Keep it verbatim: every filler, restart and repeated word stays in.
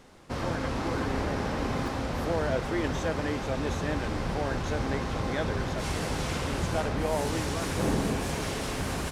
Four, uh, three and seven eighths on this end and four and seven eighths on the other or something. It's got to be all rerun.